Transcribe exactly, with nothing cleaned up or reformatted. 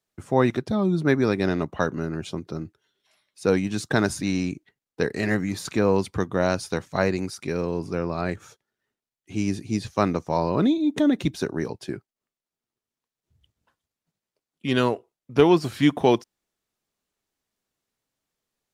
before, you could tell he was maybe like in an apartment or something. So you just kind of see their interview skills progress, their fighting skills, their life. He's he's fun to follow, and he, he kind of keeps it real too. You know, there was a few quotes